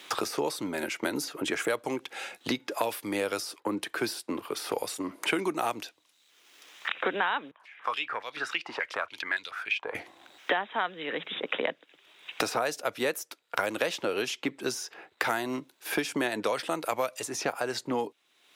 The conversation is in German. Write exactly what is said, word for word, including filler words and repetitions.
Ressourcenmanagements und Ihr Schwerpunkt liegt auf Meeres- und Küstenressourcen. Schönen guten Abend. Guten Abend. Frau Rieckhoff, habe ich das richtig erklärt mit dem End of Fish Day? Das haben Sie richtig erklärt. Das heißt, ab jetzt, rein rechnerisch, gibt es keinen Fisch mehr in Deutschland, aber es ist ja alles nur